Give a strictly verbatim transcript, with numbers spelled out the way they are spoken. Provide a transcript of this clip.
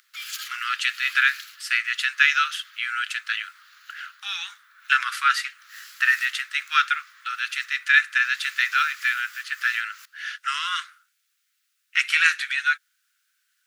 uno ochenta y tres, seis de ochenta y dos y uno ochenta y uno. O, la más fácil, tres de ochenta y cuatro, dos de ochenta y tres, tres de ochenta y dos y tres de ochenta y uno. No, es que la estoy viendo aquí.